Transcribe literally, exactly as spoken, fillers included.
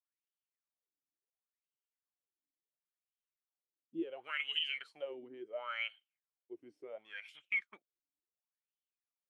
Yeah, the one where he's in the snow with his uh with his son. Yeah.